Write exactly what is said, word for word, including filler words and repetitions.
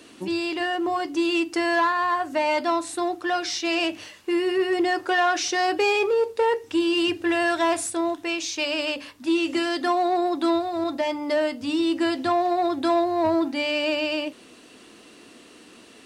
Ville maudite avait dans son clocher une cloche bénite qui pleurait son péché. Digue don don den, digue don don dé.